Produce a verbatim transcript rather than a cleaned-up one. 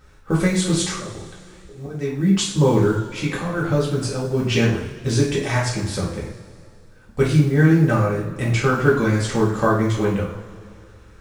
Her face was troubled, and when they reached the motor, she caught her husband's elbow gently, as if to ask him something. But he merely nodded and turned her glance toward Cargan's window.